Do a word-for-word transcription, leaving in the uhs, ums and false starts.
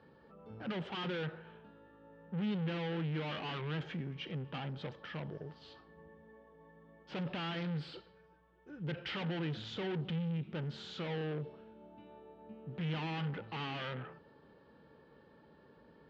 And oh Father, we know you are our refuge in times of troubles. Sometimes the trouble is so deep and so beyond our